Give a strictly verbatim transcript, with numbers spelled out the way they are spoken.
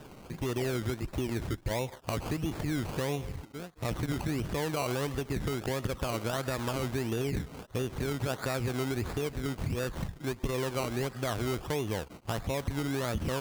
querer o jogo de futebol. Auxílio distribuição, auxílio distribuição da Holanda que se encontra pausada há mais de um mês em frente à casa número cento e vinte e sete no prolongamento da rua São João. A falta de iluminação